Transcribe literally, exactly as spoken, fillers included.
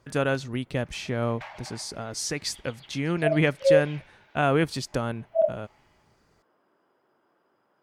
Us recap show. This is uh, sixth of June, and we have done uh, we have just done uh,